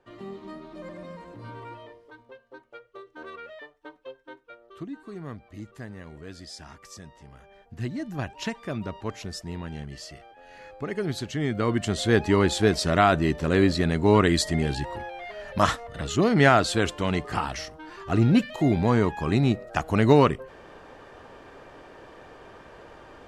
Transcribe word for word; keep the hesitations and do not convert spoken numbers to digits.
Toliko imam pitanja u vezi sa akcentima, da jedva čekam da počne snimanje emisije. Ponekad mi se čini da običan svet i ovaj svet sa radija i televizije ne govore istim jezikom. Ma, razumijem ja sve što oni kažu, ali niko u mojoj okolini tako ne govori.